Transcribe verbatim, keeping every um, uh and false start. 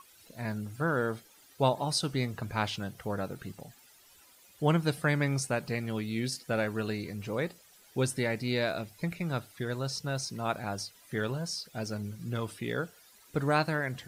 and verve, while also being compassionate toward other people. One of the framings that Daniel used that I really enjoyed was the idea of thinking of fearlessness not as fearless, as in no fear, but rather in